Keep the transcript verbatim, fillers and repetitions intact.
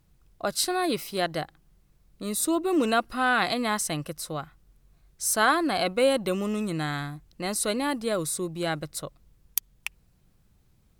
Ochena ye fiada. Nsuo be muna pa enya asenketoa. Saa na ebeye demu no nyinaa, nanso enya ade a osuo bia beto.